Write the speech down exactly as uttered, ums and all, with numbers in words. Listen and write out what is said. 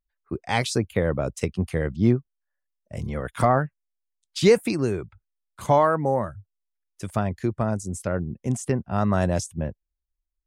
who actually care about taking care of you and your car. Jiffy Lube, car more. To find coupons and start an instant online estimate,